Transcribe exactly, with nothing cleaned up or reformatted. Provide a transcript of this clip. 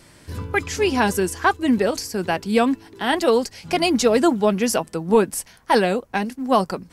But tree houses have been built so that young and old can enjoy the wonders of the woods. Hello and welcome.